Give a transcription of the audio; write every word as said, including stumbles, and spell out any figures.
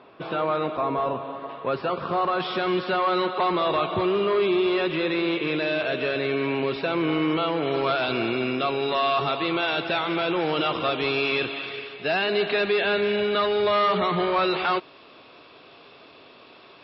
والقمر وسخر الشمس والقمر كل يجري إلى أجل مسمى وأن الله بما تعملون خبير ذلك بأن الله هو الحق